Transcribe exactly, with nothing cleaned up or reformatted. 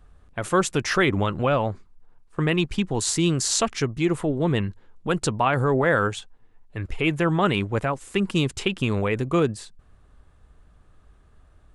At first the trade went well, for many people seeing such a beautiful woman went to buy her wares and paid their money without thinking of taking away the goods.